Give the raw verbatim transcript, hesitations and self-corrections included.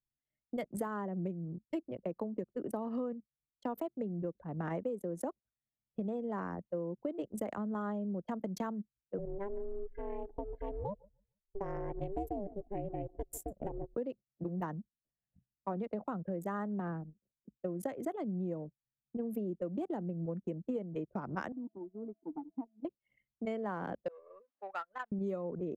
nhận ra là mình thích những cái công việc tự do hơn, cho phép mình được thoải mái về giờ giấc. Thế nên là tớ quyết định dạy online một trăm phần trăm từ năm hai không hai mốt. Và đến bây giờ thì thấy đấy thật sự là một quyết định đúng đắn. Có những cái khoảng thời gian mà tớ dạy rất là nhiều, nhưng vì tớ biết là mình muốn kiếm tiền để thỏa mãn nhu cầu du lịch của bản thân ấy, nên là tớ cố gắng làm nhiều để